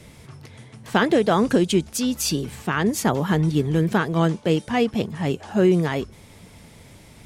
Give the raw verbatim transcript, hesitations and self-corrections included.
反對黨拒絕支持反仇恨言論法案，被批評係虛偽。